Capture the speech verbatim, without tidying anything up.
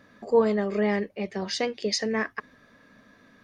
jokoen aurrean eta ozenki esana agertu zen.